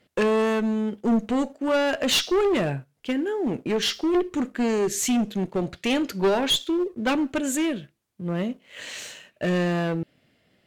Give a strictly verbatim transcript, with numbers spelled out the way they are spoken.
um, um pouco a, a escolha, que é não, eu escolho porque sinto-me competente, gosto, dá-me prazer, não é? Um,